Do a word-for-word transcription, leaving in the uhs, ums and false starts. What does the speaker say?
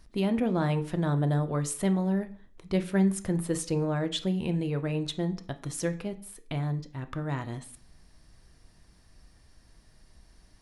The underlying phenomena were similar, the difference consisting largely in the arrangement of the circuits and apparatus.